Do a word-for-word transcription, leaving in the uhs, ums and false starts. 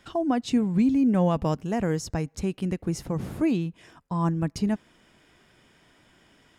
how much you really know about letters by taking the quiz for free on Martina.